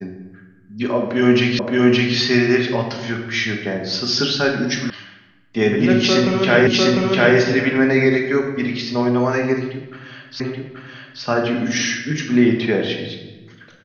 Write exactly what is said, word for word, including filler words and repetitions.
Bir, bir önceki bir önceki serileri atıf yok, bir şey yok yani. Sır sadece üç bölüm. Diğer bir ikisinin hikayesini, hikayesini bilmene gerek yok. Bir ikisini oynamana gerek yok. Sadece üç üç bile yetiyor her şey için.